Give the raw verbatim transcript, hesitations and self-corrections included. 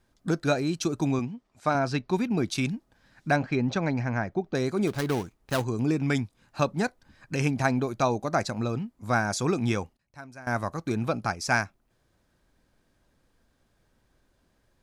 Đứt gãy chuỗi cung ứng và dịch covid mười chín đang khiến cho ngành hàng hải quốc tế có nhiều thay đổi theo hướng liên minh, hợp nhất để hình thành đội tàu có tải trọng lớn và số lượng nhiều tham gia vào các tuyến vận tải xa.